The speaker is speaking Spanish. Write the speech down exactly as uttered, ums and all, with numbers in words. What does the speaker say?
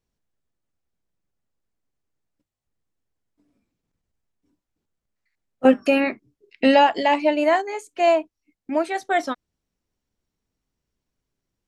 Porque la, la realidad es que muchas personas